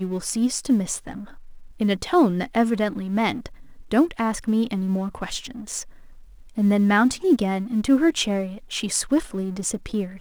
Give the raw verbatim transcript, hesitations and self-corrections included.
you will cease to miss them," in a tone that evidently meant, "Don't ask me any more questions." And then mounting again into her chariot, she swiftly disappeared.